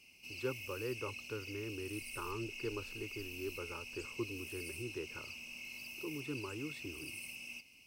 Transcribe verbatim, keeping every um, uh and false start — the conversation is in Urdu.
جب بڑے ڈاکٹر نے میری ٹانگ کے مسئلے کے لیے بذات خود مجھے نہیں دیکھا تو مجھے مایوسی ہوئی۔